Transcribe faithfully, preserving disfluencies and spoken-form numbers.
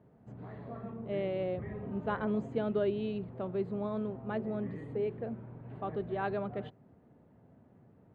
é, nos anunciando aí talvez um ano, mais um ano de seca. Falta de água é uma questão